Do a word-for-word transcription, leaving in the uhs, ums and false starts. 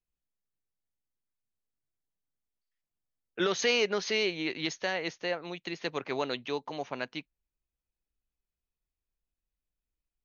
Lo sé, no sé, y, y está, está muy triste porque, bueno, yo como fanático